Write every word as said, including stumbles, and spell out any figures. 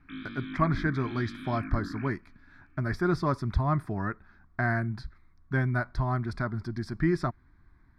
uh, trying to schedule at least five posts a week. And they set aside some time for it, and then that time just happens to disappear somewhere.